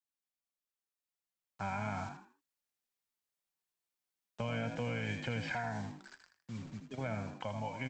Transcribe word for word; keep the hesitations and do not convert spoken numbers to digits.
À, tôi tôi chơi sang, ừ, tức là có mỗi cái